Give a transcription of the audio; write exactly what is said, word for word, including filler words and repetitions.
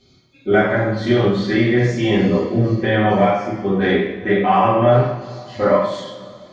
La canción sigue siendo un tema básico de The Allman Bros.